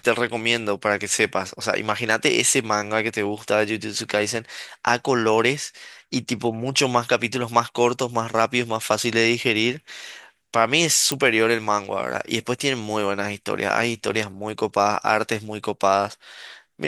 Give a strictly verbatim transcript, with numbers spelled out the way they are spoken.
Te recomiendo para que sepas. O sea, imagínate ese manga que te gusta de Jujutsu Kaisen a colores y tipo mucho más capítulos más cortos, más rápidos, más fáciles de digerir. Para mí es superior el manga, ¿verdad? Y después tiene muy buenas historias. Hay historias muy copadas, artes muy copadas.